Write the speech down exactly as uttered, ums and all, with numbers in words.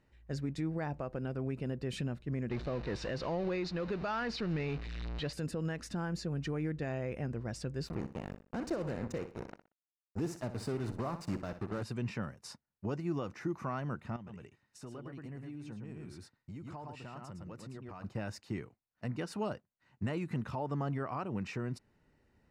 as we do wrap up another weekend edition of Community Focus. As always, no goodbyes from me, just until next time, so enjoy your day and the rest of this weekend. Until then, take care. This episode is brought to you by Progressive Insurance. Whether you love true crime or comedy, celebrity, celebrity interviews, interviews or news, you, you call, call the shots on what's in your podcast queue. And guess what? Now you can call them on your auto insurance